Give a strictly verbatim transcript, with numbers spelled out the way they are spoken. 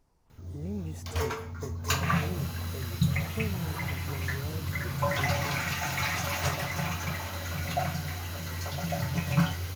L'industrie automobile est le premier employeur de l'État.